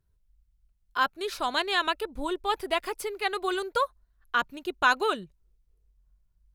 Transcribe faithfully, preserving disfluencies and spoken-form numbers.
আপনি সমানে আমাকে ভুল পথ দেখাচ্ছেন কেন বলুন তো? আপনি কি পাগল?